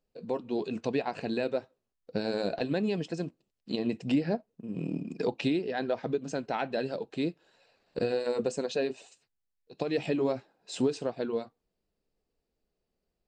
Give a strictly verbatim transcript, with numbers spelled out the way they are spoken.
برضو الطبيعه خلابه. آه، المانيا مش لازم يعني تجيها، مم، اوكي يعني لو حبيت مثلا تعدي عليها اوكي. آه، بس انا شايف ايطاليا حلوه، سويسرا حلوه.